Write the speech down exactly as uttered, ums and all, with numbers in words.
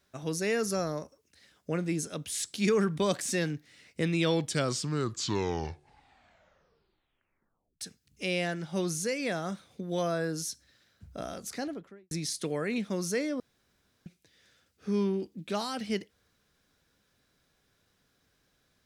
Hosea's uh, one of these obscure books in, in the Old Testament. So. And Hosea was, uh, it's kind of a crazy story. Hosea, who God had